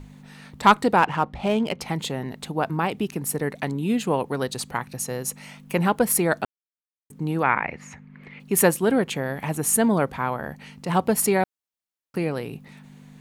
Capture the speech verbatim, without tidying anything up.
talked about how paying attention to what might be considered unusual religious practices can help us see our own with new eyes. He says literature has a similar power to help us see our lives clearly,